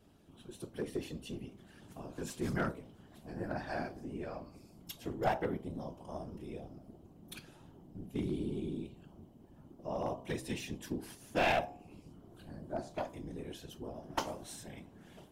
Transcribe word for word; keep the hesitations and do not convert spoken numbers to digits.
So it's the PlayStation T V, because uh, it's the American. And then I have the, um, to wrap everything up, on the um, the uh, PlayStation two Fat. And that's got emulators as well, like I was saying.